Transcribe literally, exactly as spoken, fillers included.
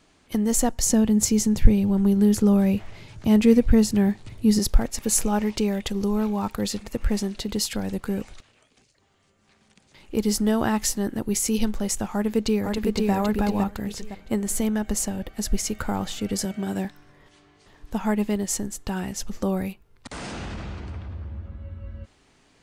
In this episode in Season three, when we lose Lori, Andrew the prisoner uses parts of a slaughtered deer to lure walkers into the prison to destroy the group. It is no accident that we see him place the heart of a deer to be devoured by walkers in the same episode as we see Carl shoot his own mother. The heart of innocence dies with Lori.